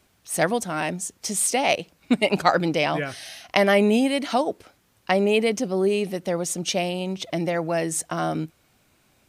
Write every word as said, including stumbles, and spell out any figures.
several times to stay in Carbondale. Yeah. And I needed hope. I needed to believe that there was some change and there was um,